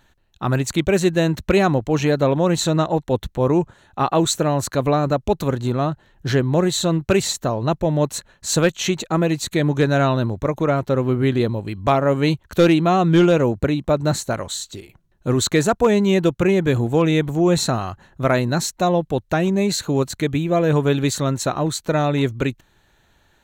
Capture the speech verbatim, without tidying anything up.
Americký prezident priamo požiadal Morrisona o podporu a austrálska vláda potvrdila, že Morrison pristal na pomoc svedčiť americkému generálnemu prokurátorovi Williamovi Barrovi, ktorý má Müllerov prípad na starosti. Ruské zapojenie do priebehu volieb v ú es á vraj nastalo po tajnej schôdzke bývalého veľvyslanca Austrálie v Brit-